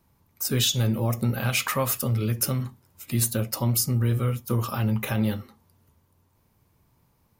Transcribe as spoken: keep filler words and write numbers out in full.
Zwischen den Orten Ashcroft und Lytton fließt der Thompson River durch einen Canyon.